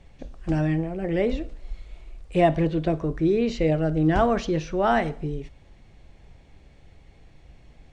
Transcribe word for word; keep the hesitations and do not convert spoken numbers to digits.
Anaven a l'església e après tota coquí se radinaus i suà e pi